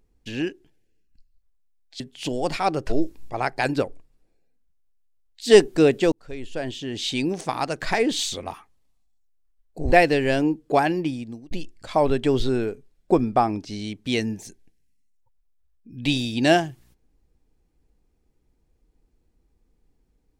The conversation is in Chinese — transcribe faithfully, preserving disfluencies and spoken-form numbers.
直去啄他的头，把他赶走。这个就可以算是刑罚的开始了。古代的人管理奴隶靠的就是棍棒及鞭子，礼呢